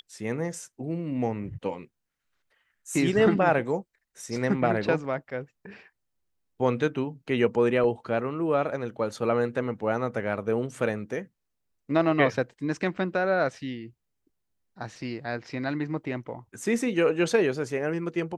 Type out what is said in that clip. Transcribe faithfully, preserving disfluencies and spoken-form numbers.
Tienes un montón. Sí, sin son, embargo, sin son embargo, muchas vacas. Ponte tú que yo podría buscar un lugar en el cual solamente me puedan atacar de un frente. No, no, no, ¿Qué? O sea, te tienes que enfrentar así, así, al cien al mismo tiempo. Sí, sí, yo, yo sé, yo sé, cien al mismo tiempo,